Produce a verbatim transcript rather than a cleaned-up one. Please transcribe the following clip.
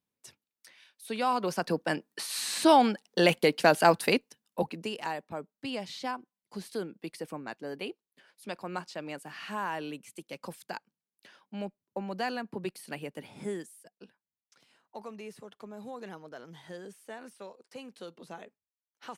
Så jag har då satt ihop en sån läcker kvällsoutfit. Och det är ett par beige kostymbyxor från Mad Lady. Som jag kommer matcha med en så härlig stickad kofta. Och, mo- och modellen på byxorna heter Hazel. Och om det är svårt att komma ihåg den här modellen Hazel, så tänk typ på så här